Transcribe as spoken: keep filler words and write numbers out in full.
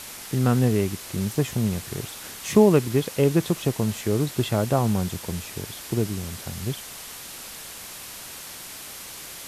bilmem nereye gittiğimizde şunu yapıyoruz. Şu olabilir, evde Türkçe konuşuyoruz, dışarıda Almanca konuşuyoruz. Bu da bir yöntemdir.